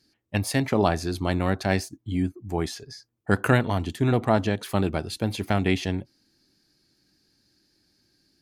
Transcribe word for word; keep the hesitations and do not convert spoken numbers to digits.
and centralizes minoritized youth voices. Her current longitudinal projects, funded by the Spencer Foundation,